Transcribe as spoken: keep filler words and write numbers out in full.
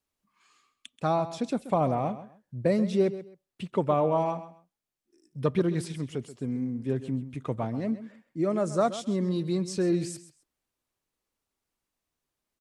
Ta trzecia fala będzie pikowała, dopiero jesteśmy przed tym wielkim pikowaniem i ona zacznie mniej więcej